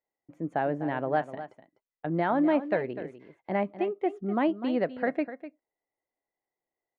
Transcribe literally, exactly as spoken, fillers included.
since I was an adolescent. I'm now in my thirties, and I think this might be the perfect